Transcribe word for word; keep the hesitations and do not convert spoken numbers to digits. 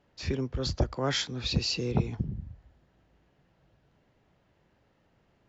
фильм простоквашино все серии